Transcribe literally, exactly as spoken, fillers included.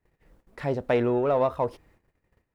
ใครจะไปรู้เราว่าเขา